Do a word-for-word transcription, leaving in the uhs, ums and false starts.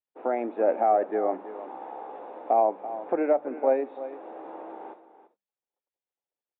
frames at how I do them. I'll put it up in place,